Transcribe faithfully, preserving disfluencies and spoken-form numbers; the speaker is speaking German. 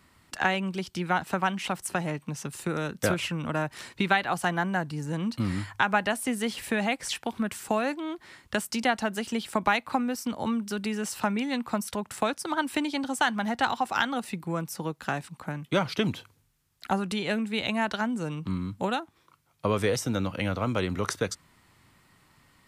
eigentlich die Verwandtschaftsverhältnisse für ja. zwischen oder wie weit auseinander die sind. Mhm. Aber dass sie sich für Hexspruch mit Folgen, dass die da tatsächlich vorbeikommen müssen, um so dieses Familienkonstrukt voll zu machen, finde ich interessant. Man hätte auch auf andere Figuren zurückgreifen können. Ja, stimmt. Also die irgendwie enger dran sind, mhm. oder? Aber wer ist denn dann noch enger dran bei den Blocksbergs?